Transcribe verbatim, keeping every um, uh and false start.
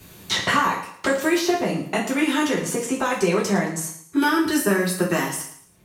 Pack for free shipping and three hundred sixty-five day returns. Mom deserves the best.